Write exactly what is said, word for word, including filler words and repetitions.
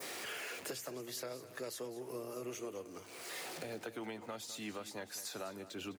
Te stanowiska są różnorodne. Takie umiejętności właśnie jak strzelanie czy rzut